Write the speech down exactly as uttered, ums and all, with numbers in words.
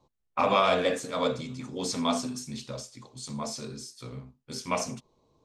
Aber letztlich, aber die, die große Masse ist nicht das. Die große Masse ist, äh, ist Massen.